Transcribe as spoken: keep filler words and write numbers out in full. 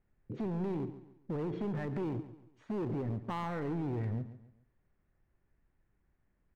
净利为新台币四点八二亿元。